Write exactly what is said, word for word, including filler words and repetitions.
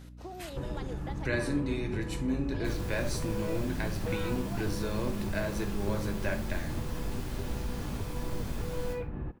Present-day Richmond is best known as being preserved as it was at that time.